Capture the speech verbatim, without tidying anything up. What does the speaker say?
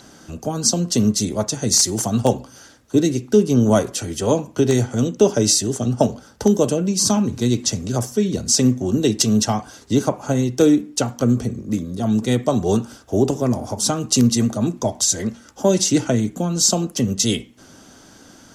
唔關心政治或者係小粉紅。佢哋亦都認為，除咗佢哋響都係小粉紅，通過咗呢三年嘅疫情以及非人性管理政策，以及係對習近平連任嘅不滿，好多個留學生漸漸咁覺醒，開始係關心政治。